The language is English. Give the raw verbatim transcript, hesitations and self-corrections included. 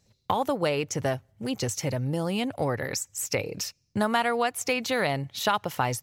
all the way to the "we just hit a million orders" stage. No matter what stage you're in, Shopify's